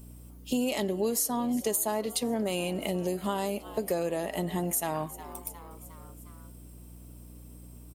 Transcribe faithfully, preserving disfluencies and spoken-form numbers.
He and Wusong decided to remain in Luhai Pagoda in Hangzhou.